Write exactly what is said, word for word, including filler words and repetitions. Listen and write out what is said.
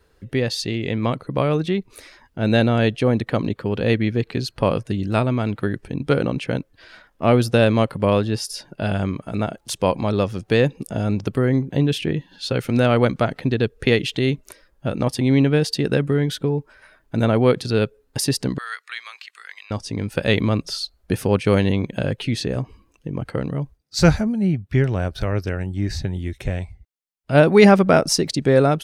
BSc in microbiology. And then I joined a company called A B Vickers, part of the Lallemand Group in Burton-on-Trent. I was their microbiologist, um, and that sparked my love of beer and the brewing industry. So from there, I went back and did a PhD at Nottingham University at their brewing school. And then I worked as an assistant brewer at Blue Monkey Brewing in Nottingham for eight months before joining uh, Q C L in my current role. So how many beer labs are there in use in the U K? Uh, we have about sixty beer labs.